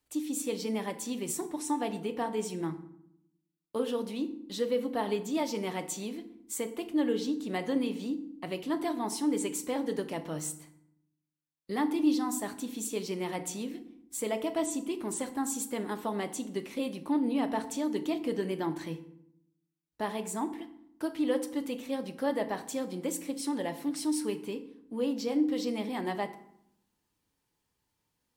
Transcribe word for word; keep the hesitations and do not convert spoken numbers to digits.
artificielle générative et cent pour cent validée par des humains. Aujourd'hui, je vais vous parler d'I A générative, cette technologie qui m'a donné vie, avec l'intervention des experts de DokaPost. L'intelligence artificielle générative, c'est la capacité qu'ont certains systèmes informatiques de créer du contenu à partir de quelques données d'entrée. Par exemple, Copilot peut écrire du code à partir d'une description de la fonction souhaitée, ou Agent peut générer un avatar